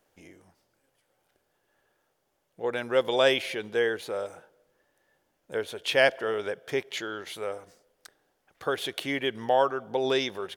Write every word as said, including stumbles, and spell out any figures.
you. Lord, in Revelation, there's a, there's a chapter that pictures uh, persecuted, martyred believers